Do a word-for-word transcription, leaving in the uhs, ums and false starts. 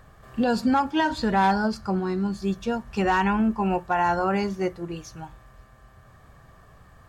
Los no clausurados, como hemos dicho, quedaron como paradores de turismo.